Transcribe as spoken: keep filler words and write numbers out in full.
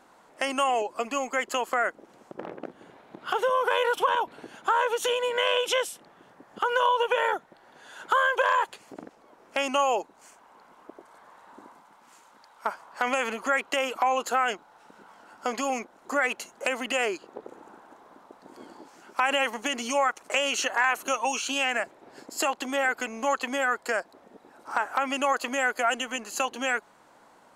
Hey, no, I'm doing great so far. I'm doing great as well. I haven't seen you in ages. I'm Noel the Bear. I'm back. Hey, no. I'm having a great day all the time. I'm doing great every day. I've never been to Europe, Asia, Africa, Oceania, South America, North America. I, I'm in North America. I've never been to South America.